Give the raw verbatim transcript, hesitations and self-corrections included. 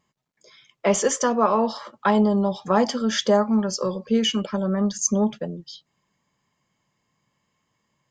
Es ist aber auch eine noch weitere Stärkung des Europäischen Parlaments notwendig.